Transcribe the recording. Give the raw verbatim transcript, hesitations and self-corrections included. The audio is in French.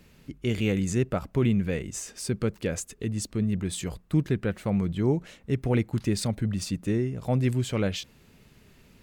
est réalisé par Pauline Weiss. Ce podcast est disponible sur toutes les plateformes audio et pour l'écouter sans publicité, rendez-vous sur la chaîne